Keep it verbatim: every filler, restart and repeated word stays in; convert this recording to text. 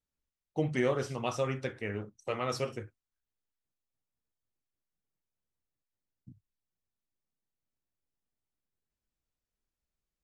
cumplidores, nomás ahorita que fue mala suerte.